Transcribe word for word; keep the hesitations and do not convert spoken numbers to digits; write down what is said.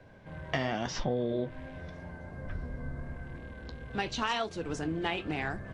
Asshole. My childhood was a nightmare.